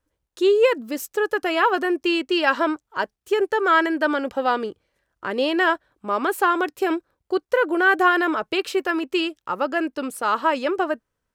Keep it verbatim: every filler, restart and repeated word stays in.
कियद् विस्तृततया वदन्ति इति अहम् अत्यन्तम् आनन्दम् अनुभवामि। अनेन मम सामर्थ्यं, कुत्र गुणाधानम् अपेक्षितम् इति अवगन्तुं साहाय्यं भवति।